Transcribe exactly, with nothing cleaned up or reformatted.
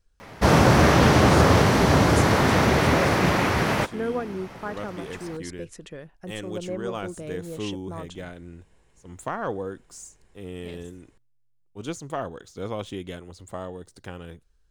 No one knew quite how much we respected her until and the memorable realized day that fool had gotten some fireworks and yes. well, just some fireworks. That's all she had gotten was some fireworks to kind of